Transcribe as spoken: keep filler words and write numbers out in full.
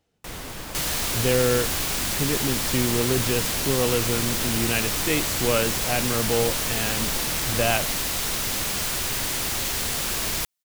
Their commitment to religious pluralism in the United States was admirable, and that